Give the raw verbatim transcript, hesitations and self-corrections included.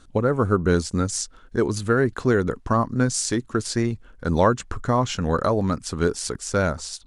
Whatever her business, it was very clear that promptness, secrecy, and large precaution were elements of its success.